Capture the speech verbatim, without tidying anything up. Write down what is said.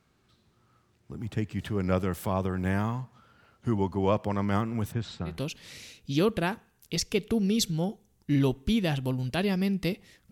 Let me take you to another father now who will go up on a mountain with his son. Y otra es que tú mismo lo pidas voluntariamente